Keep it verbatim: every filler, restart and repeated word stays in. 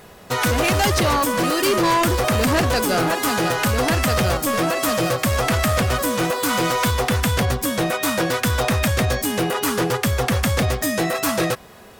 रहेगा चौक ड्यूरी मोड़ लोहरदगा लोहरदगा लोहरदगा।